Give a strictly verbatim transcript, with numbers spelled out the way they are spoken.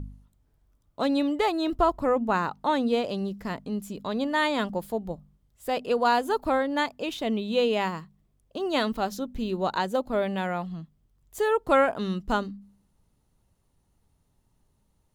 Onyim dɛ nyimpa kor bɔ a ɔnyɛ enyika nti onye n'ayankofo bɔ. Sɛ ewɔ adzekor na ehwɛ no yie a, inya mfaso pii wɔ adzekor nara ho. Tir kor mpam.